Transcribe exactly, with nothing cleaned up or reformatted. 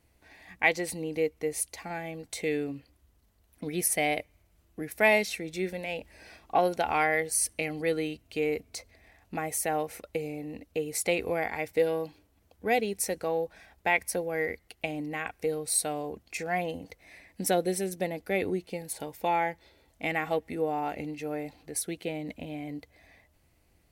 I just needed this time to reset, refresh, rejuvenate, all of the R's, and really get myself in a state where I feel ready to go back to work and not feel so drained. And so this has been a great weekend so far, and I hope you all enjoy this weekend and